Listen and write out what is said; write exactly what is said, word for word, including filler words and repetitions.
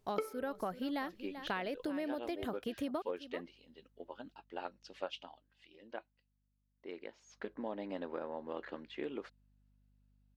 असुर कहिला काळे तुमे मते ठकीथिबो। Dear guests, good morning and a very warm welcome to your Luft.